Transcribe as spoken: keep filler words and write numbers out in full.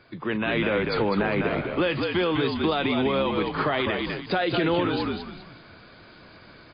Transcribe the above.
The Grenado Tornado. Let's fill this bloody world with craters. Taking orders.